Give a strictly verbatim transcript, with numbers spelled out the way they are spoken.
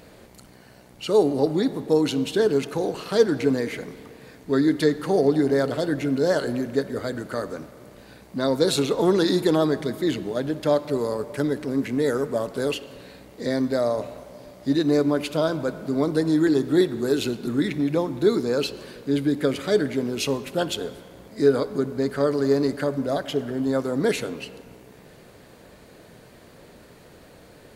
So what we propose instead is coal hydrogenation, where you take coal, you'd add hydrogen to that, and you'd get your hydrocarbon. Now, this is only economically feasible. I did talk to our chemical engineer about this, and uh, he didn't have much time, but the one thing he really agreed with is that the reason you don't do this is because hydrogen is so expensive. It would make hardly any carbon dioxide or any other emissions.